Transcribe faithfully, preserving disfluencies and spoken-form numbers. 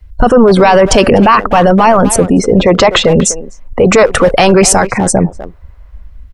Puffin was rather taken aback by the violence of these interjections. They dripped with angry sarcasm.